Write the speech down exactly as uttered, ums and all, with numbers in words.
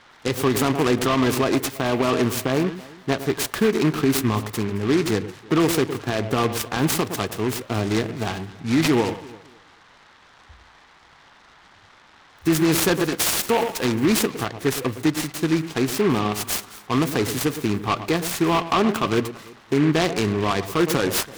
If, for example, a drama is likely to fare well in Spain, Netflix could increase marketing in the region, but also prepare dubs and subtitles earlier than usual. Disney has said that it stopped a recent practice of digitally placing masks on the faces of theme park guests who are uncovered in their in-ride photos.